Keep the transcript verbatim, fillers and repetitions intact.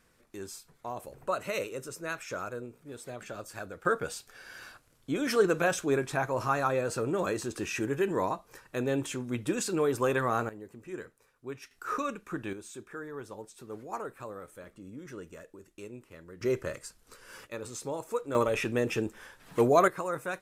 is awful. But hey, it's a snapshot, and you know, snapshots have their purpose. Usually the best way to tackle high I S O noise is to shoot it in RAW, and then to reduce the noise later on on your computer, which could produce superior results to the watercolor effect you usually get with in-camera JPEGs. And as a small footnote, I should mention, the watercolor effect